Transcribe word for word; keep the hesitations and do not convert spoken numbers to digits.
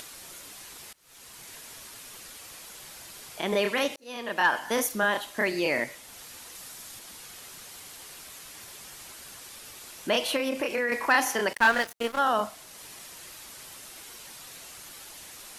And they rake in about this much per year. Make sure you put your request in the comments below.